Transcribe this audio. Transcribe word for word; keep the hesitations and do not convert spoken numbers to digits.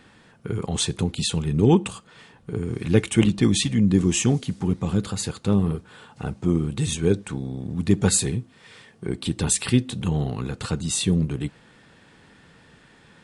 euh, en ces temps qui sont les nôtres, euh, l'actualité aussi d'une dévotion qui pourrait paraître à certains euh, un peu désuète ou, ou dépassée, euh, qui est inscrite dans la tradition de l'Église.